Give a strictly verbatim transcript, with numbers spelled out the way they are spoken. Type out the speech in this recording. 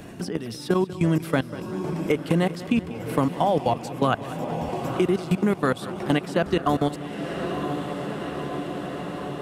It is so human-friendly. It connects people from all walks of life. It is universal and accepted almost